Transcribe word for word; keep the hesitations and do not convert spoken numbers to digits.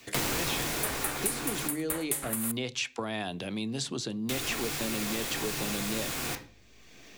This was really a niche brand. I mean, this was a niche within a niche within a niche.